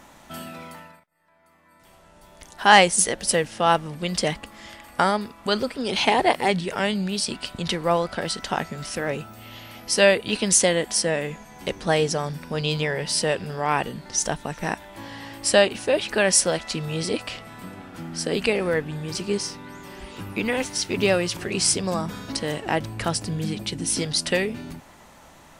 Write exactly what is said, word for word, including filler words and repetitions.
Hi, this is episode five of Wintech. Um, we're looking at how to add your own music into Roller Coaster Tycoon three. So you can set it so it plays on when you're near a certain ride and stuff like that. So first you gotta select your music. So you go to wherever your music is. You notice this video is pretty similar to add custom music to The Sims two.